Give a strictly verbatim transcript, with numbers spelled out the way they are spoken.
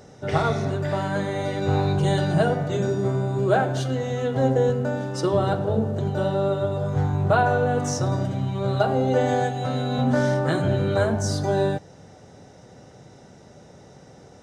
Positive mind can help you actually live it. So I opened up, I let some light in, and that's where